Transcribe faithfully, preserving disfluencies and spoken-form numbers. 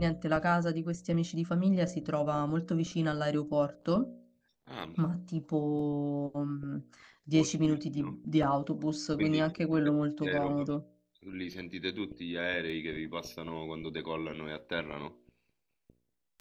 Niente, la casa di questi amici di famiglia si trova molto vicina all'aeroporto, Ah, ma tipo mm, dieci molto minuti di, vicino. di autobus, quindi Quindi anche è quello molto leggero. comodo. Li sentite tutti gli aerei che vi passano quando decollano e atterrano?